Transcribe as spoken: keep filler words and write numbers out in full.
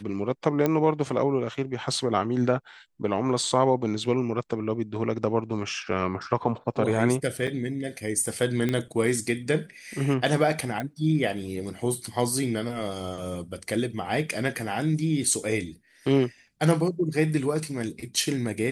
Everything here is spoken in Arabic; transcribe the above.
بالمرتب، لانه برضه في الاول والاخير بيحاسب العميل ده بالعمله الصعبه، وبالنسبه له المرتب اللي هو بيديهولك ده برضه مش مش رقم خطر يعني. وهيستفاد منك هيستفاد منك كويس جدا. مهم. انا بقى كان عندي يعني من حسن حظي ان انا بتكلم معاك، انا كان عندي سؤال. مم. انا برضو لغايه دلوقتي ما لقيتش المجال